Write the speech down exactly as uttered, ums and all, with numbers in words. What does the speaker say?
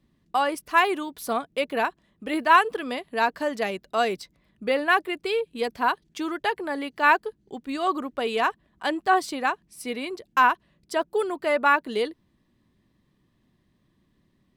अस्थायी रूपसँ एकरा बृहदान्त्रमे राखल जाइत अछि, बेलनाकृति यथा चुरुटक नलिकाक उपयोग रुपैया, अन्तःशिरा, सिरिंज आ चक्कू नुकयबाक लेल।